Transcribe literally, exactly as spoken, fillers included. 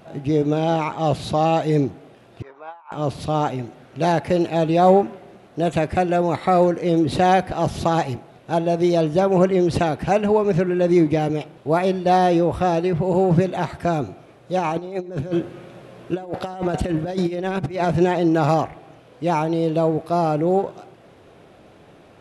جماع الصائم جماع الصائم، لكن اليوم نتكلم حول إمساك الصائم الذي يلزمه الإمساك، هل هو مثل الذي يجامع وإلا يخالفه في الأحكام؟ يعني مثل لو قامت البينة في أثناء النهار، يعني لو قالوا